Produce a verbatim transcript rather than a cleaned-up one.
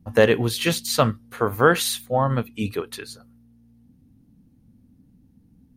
that it was just some perverse form of egotism.